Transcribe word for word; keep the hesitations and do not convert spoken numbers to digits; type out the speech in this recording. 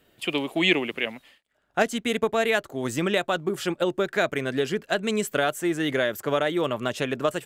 Отсюда эвакуировали прямо. А теперь по порядку. Земля под бывшим эл пэ ка принадлежит администрации Заиграевского района. В начале двадцать